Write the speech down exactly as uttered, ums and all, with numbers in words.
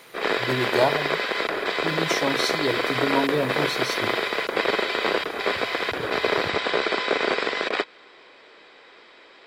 Bellegarde, Uli Chauncey a été demandé en concession.